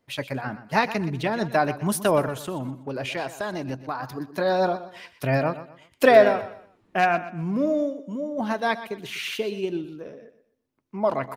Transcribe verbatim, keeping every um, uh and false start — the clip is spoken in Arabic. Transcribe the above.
بشكل عام. لكن بجانب ذلك مستوى الرسوم والاشياء الثانيه اللي طلعت بالتريلر تريلر تريلر آه مو مو هذاك الشيء مره